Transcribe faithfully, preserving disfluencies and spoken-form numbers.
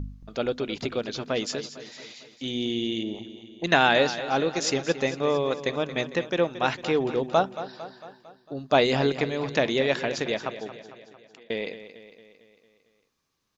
cuanto a lo turístico en esos países. Y, y nada, es algo que siempre tengo, tengo en mente, pero más que Europa, un país al que me gustaría viajar sería Japón. Eh,